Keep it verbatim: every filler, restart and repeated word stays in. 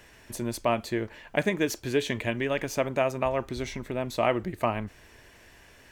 It's in this spot too. I think this position can be like a seven thousand dollars position for them, so I would be fine.